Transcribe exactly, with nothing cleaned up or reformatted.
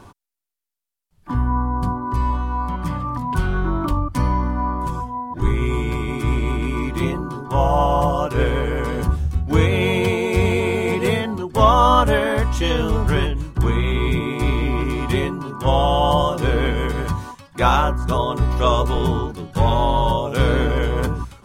Wade in the water, wade in the water, children, wade in the water. God's gonna trouble the water.